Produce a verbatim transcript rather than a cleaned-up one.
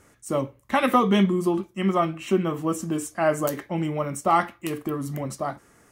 So kind of felt bamboozled. Amazon shouldn't have listed this as like only one in stock if there was more in stock.